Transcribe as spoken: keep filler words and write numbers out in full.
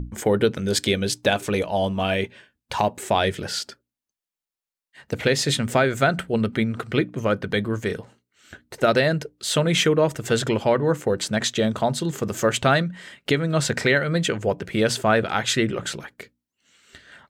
afford it, then this game is definitely on my top five list. The PlayStation five event wouldn't have been complete without the big reveal. To that end, Sony showed off the physical hardware for its next-gen console for the first time, giving us a clear image of what the P S five actually looks like.